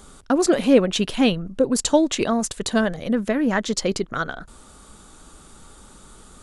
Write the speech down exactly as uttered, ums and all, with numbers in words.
I was not here when she came, but was told she asked for Turner in a very agitated manner.